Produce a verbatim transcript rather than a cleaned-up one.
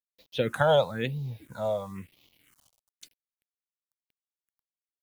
So currently, um,